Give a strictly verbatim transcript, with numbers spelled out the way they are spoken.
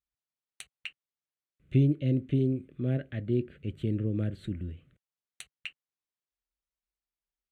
Piny en piny mar adek e chenro mar sulwe.